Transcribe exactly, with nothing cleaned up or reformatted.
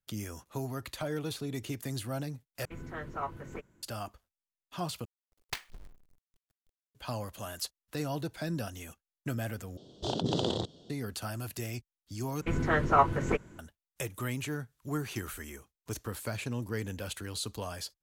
You, who work tirelessly to keep things running, turns off the stop. Hospital, power plants, they all depend on you. No matter the or time of day, you're turns off the At Grainger, we're here for you with professional-grade industrial supplies.